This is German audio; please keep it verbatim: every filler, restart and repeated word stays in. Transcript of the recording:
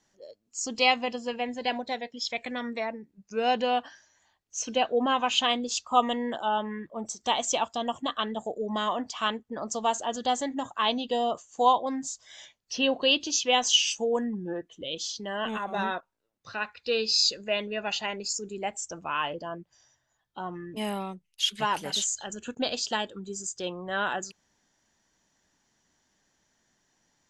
zu der würde sie, wenn sie der Mutter wirklich weggenommen werden würde, zu der Oma wahrscheinlich kommen. Ähm, und da ist ja auch dann noch eine andere Oma und Tanten und sowas. Also da sind noch einige vor uns. Theoretisch wäre es schon möglich, ne? Mhm. Aber praktisch wären wir wahrscheinlich so die letzte Wahl dann. Ähm, Ja, war, war schrecklich. das, also tut mir echt leid um dieses Ding, ne? Also